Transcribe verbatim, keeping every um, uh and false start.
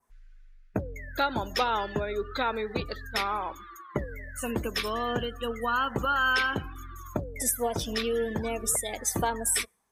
Come on, bomb, where you coming with a storm? Some about it, your waba. Just watching you never satisfy myself.